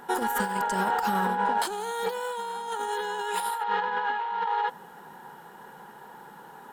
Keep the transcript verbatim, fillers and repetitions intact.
Philly dot com